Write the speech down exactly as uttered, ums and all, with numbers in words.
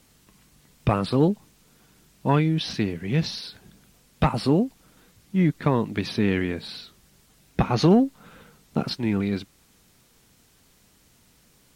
Basil? Are you serious? Basil? You can't be serious. Basil? That's nearly as